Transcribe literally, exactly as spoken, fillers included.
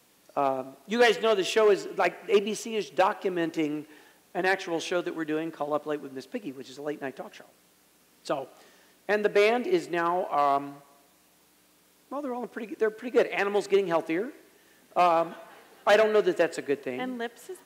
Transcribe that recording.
Um, you guys know the show is, like, A B C is documenting an actual show that we're doing called Up Late with Miss Piggy, which is a late night talk show. So, and the band is now, um, well, they're all pretty, they're pretty good. Animals getting healthier. Um, I don't know that that's a good thing. And Lips is